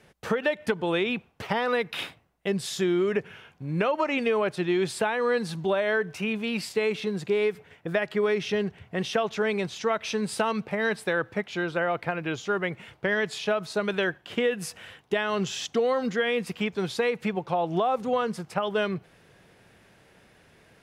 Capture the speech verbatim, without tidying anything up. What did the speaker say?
Predictably, panic ensued. Nobody knew what to do. Sirens blared. T V stations gave evacuation and sheltering instructions. Some parents, there are pictures, they're all kind of disturbing. Parents shoved some of their kids down storm drains to keep them safe. People called loved ones to tell them